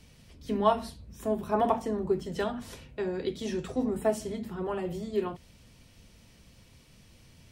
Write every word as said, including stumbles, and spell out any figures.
qui moi font vraiment partie de mon quotidien euh, et qui je trouve me facilitent vraiment la vie et